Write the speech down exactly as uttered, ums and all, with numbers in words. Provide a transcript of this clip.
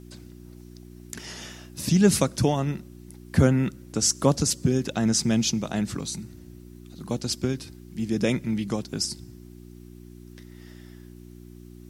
Viele Faktoren können das Gottesbild eines Menschen beeinflussen. Also Gottesbild, wie wir denken, wie Gott ist.